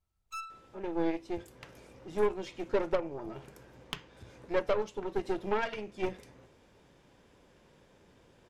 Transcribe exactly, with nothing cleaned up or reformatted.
эти зернышки кардамона. Для того, чтобы вот эти вот маленькие